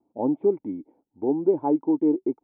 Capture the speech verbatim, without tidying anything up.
অঞ্চলটি বোম্বে হাইকোর্টের একটি